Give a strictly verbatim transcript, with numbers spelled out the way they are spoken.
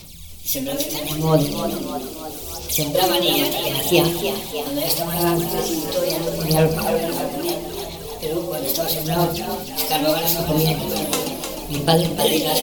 Sembrava molt, sempre venia aquí, cuando estaba en la historia, no ponía los palos, no ponía, pero cuando estaba sembrado, escarbaba las que comía. Mi padre, padre,